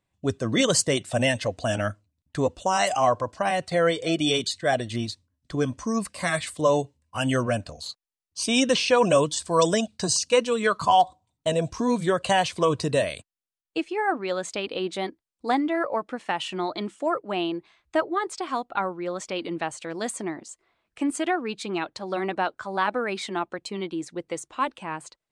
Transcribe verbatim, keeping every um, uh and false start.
with the Real Estate Financial Planner to apply our proprietary eighty-eight strategies to improve cash flow on your rentals. See the show notes for a link to schedule your call and improve your cash flow today. If you're a real estate agent, lender, or professional in Fort Wayne that wants to help our real estate investor listeners, consider reaching out to learn about collaboration opportunities with this podcast